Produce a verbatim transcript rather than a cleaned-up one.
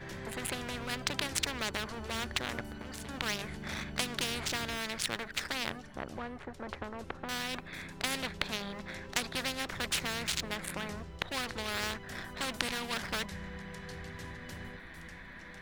As if Amy leant against her mother, who locked her in a close embrace and gazed on her in a sort of trance, at once of maternal pride and of pain, at giving up her cherished nestling. Poor Laura, how bitter were her